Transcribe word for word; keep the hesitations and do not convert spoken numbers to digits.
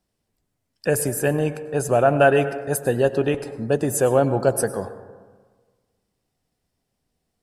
Ez izenik, ez barandarik, ez teilaturik, beti zegoen bukatzeko.